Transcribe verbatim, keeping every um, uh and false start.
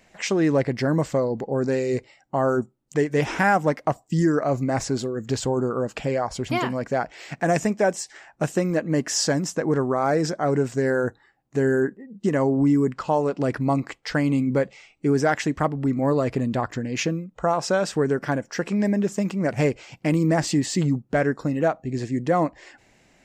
actually like a germaphobe, or they are they they have like a fear of messes or of disorder or of chaos or something yeah. like that. And I think that's a thing that makes sense, that would arise out of their their you know, we would call it like monk training, but it was actually probably more like an indoctrination process where they're kind of tricking them into thinking that, hey, any mess you see, you better clean it up, because if you don't,